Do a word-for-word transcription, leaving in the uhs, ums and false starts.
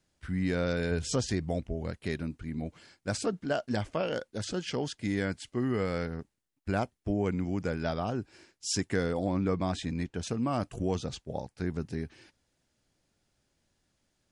Puis euh, ça, c'est bon pour euh, Cayden Primo. La seule, pla- l'affaire, la seule chose qui est un petit peu euh, plate pour au niveau de Laval, c'est qu'on l'a mentionné, tu as seulement trois espoirs. Tu veux dire.